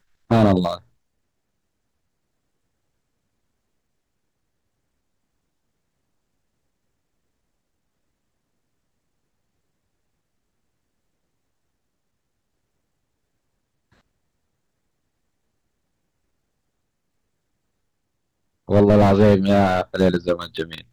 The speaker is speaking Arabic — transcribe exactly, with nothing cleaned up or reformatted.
سبحان الله. والله العظيم يا ليل الزمن جميل.